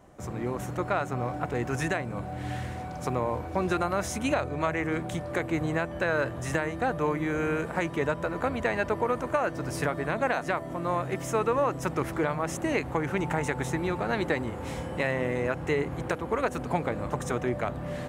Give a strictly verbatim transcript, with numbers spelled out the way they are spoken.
その様子とか、そのあと江戸時代のその本所七不思議が生まれるきっかけになった時代がどういう背景だったのかみたいなところとかちょっと調べながら、じゃあこのエピソードをちょっと膨らましてこういう風に解釈してみようかなみたいに、えー、やっていったところがちょっと今回の特徴というか、